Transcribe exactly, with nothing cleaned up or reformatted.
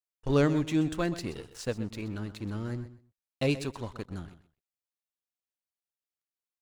Palermo, June twentieth, seventeen ninety-nine, eight o'clock at night.